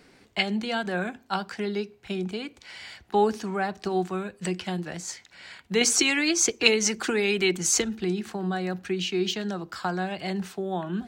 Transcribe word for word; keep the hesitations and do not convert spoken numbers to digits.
and the other acrylic painted, both wrapped over the canvas. This series is created simply for my appreciation of color and form